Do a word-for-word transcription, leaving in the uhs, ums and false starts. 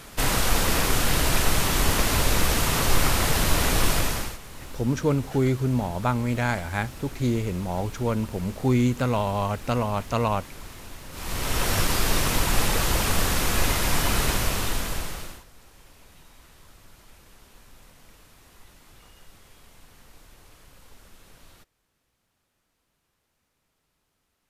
ผมชวนคุยคุณหมอบ้างไม่ได้เหรอฮะทุกทีเห็นหมอชวนผมคุยตลอดตลอดตลอด